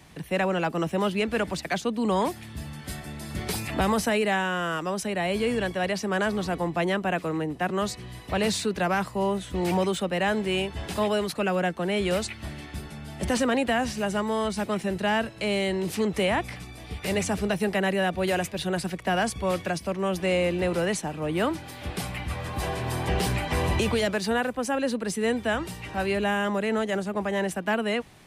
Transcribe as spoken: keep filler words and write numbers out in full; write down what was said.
Tercera, bueno, la conocemos bien, pero por si acaso tú no, vamos a ir a, vamos a ir a ello y durante varias semanas nos acompañan para comentarnos cuál es su trabajo, su modus operandi, cómo podemos colaborar con ellos. Estas semanitas las vamos a concentrar en Funteac, en esa Fundación Canaria de Apoyo a las Personas Afectadas por Trastornos del Neurodesarrollo, y cuya persona responsable, su presidenta, Fabiola Moreno, ya nos acompañan esta tarde.